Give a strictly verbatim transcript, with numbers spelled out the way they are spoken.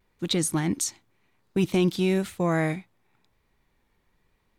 which is Lent. We thank you for